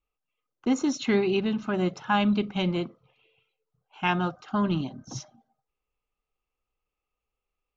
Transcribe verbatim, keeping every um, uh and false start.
This is true even for the time-dependent Hamiltonians.